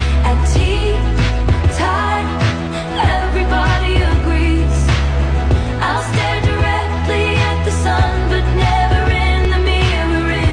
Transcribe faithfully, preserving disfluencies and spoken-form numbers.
At tea time, everybody agrees. I'll stare directly at the sun, but never